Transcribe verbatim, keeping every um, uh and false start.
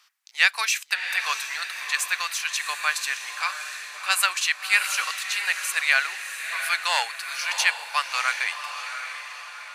Jakoś w tym tygodniu, dwudziestego trzeciego października, ukazał się pierwszy odcinek serialu The Goat – Życie po Pandora Gate.